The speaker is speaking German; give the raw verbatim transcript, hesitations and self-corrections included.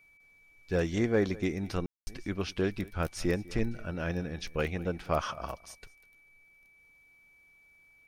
Der jeweilige Internist überstellt die Patientin an einen entsprechenden Facharzt.